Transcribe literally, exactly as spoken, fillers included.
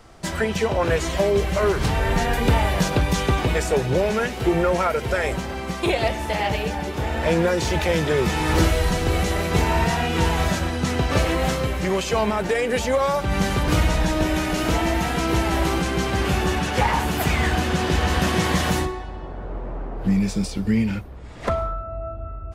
creature on this whole earth. It's a woman who know how to think. Yes, Daddy. Ain't nothing she can't do. You gonna show them how dangerous you are? Yes! Venus and Serena.